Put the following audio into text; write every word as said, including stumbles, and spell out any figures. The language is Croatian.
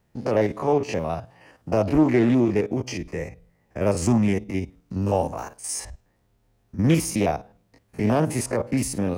Lajkočeva, da druge ljude učite razumjeti novac. Misija, financijska pismenost